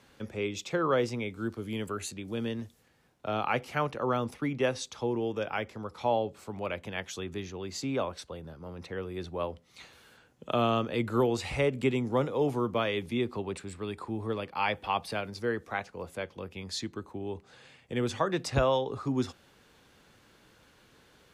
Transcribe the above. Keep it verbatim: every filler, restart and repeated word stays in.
page terrorizing a group of university women. Uh, I count around three deaths total that I can recall from what I can actually visually see. I'll explain that momentarily as well. Um, a girl's head getting run over by a vehicle, which was really cool. Her like eye pops out, and it's very practical effect looking, super cool. And it was hard to tell who was